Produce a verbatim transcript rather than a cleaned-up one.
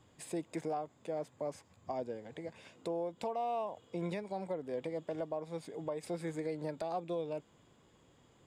इससे इक्कीस लाख के आसपास आ जाएगा, ठीक है। तो थोड़ा इंजन कम कर दिया, ठीक है। पहले बारह सौ बाईस सौ सी सी का इंजन था, अब दो हज़ार